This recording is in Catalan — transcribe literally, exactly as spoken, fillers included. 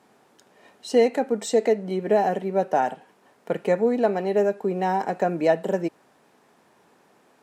Sé que potser aquest llibre arriba tard, perquè avui la manera de cuinar ha canviat radicalment.